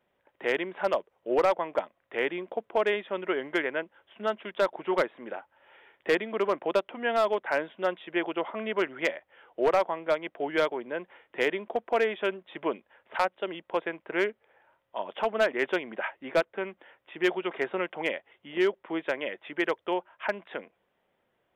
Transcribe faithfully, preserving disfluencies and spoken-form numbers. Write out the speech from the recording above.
대림산업, 오라관광, 대림코퍼레이션으로 연결되는 순환출자 구조가 있습니다. 대림그룹은 보다 투명하고 단순한 지배구조 확립을 위해 오라관광이 보유하고 있는 대림코퍼레이션 지분 사 점 이 퍼센트를 어, 처분할 예정입니다. 이 같은 지배구조 개선을 통해 이해욱 부회장의 지배력도 한층